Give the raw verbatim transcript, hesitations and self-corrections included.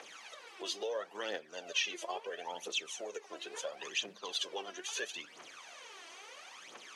Was Laura Graham, then the chief operating officer for the Clinton Foundation, close to one hundred fifty.